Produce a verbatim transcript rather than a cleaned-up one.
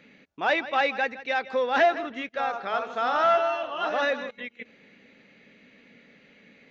माई पाई गज के आखो वाहेगुरु जी का खालसा वाहेगुरु जी की।